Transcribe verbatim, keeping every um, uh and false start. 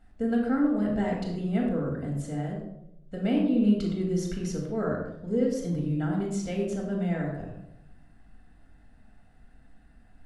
Then the colonel went back to the emperor and said, "The man you need to do this piece of work lives in the United States of America."